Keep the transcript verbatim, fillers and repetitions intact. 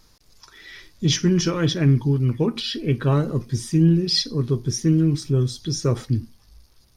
Ich wünsche euch einen guten Rutsch, egal ob besinnlich oder besinnungslos besoffen.